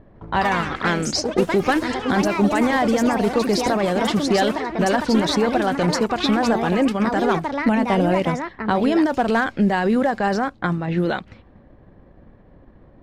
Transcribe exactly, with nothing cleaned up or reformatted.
Ara ens ocupen, ens acompanya Ariadna Rico, que és treballadora social de la Fundació per a l'Atenció a Persones Dependents. Bona tarda. Bona tarda, Vera. Avui hem de parlar de viure a casa amb ajuda.